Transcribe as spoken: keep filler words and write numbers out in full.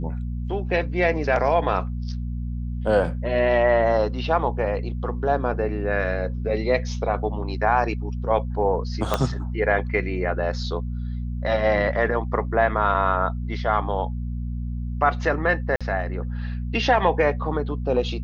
tu che vieni da Roma, eh. Eh, diciamo che il problema del, degli extracomunitari purtroppo si fa sentire anche lì adesso, eh, ed è un problema, diciamo, parzialmente serio. Diciamo che come tutte le città